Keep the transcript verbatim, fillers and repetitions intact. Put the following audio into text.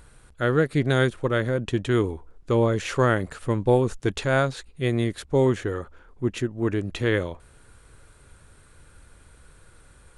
I recognized what I had to do, though I shrank from both the task and the exposure which it would entail.